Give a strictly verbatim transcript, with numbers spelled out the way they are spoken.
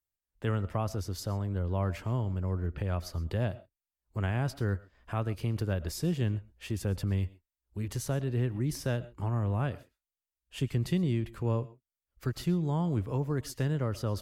They were in the process of selling their large home in order to pay off some debt. When I asked her how they came to that decision, she said to me, "We've decided to hit reset on our life." She continued, quote, "For too long we've overextended ourselves